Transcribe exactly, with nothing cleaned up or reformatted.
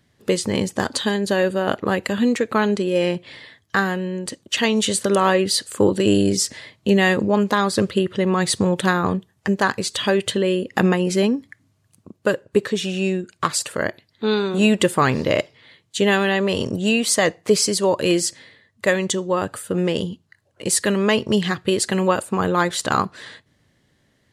business that turns over like a hundred grand a year and changes the lives for these, you know, one thousand people in my small town. And that is totally amazing. But because you asked for it, mm. you defined it. Do you know what I mean? You said, this is what is going to work for me. It's going to make me happy. It's going to work for my lifestyle.